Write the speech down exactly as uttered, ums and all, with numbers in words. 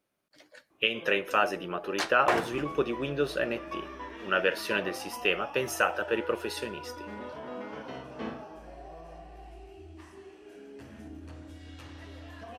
Entra in fase di maturità lo sviluppo di Windows N T, una versione del sistema pensata per i professionisti.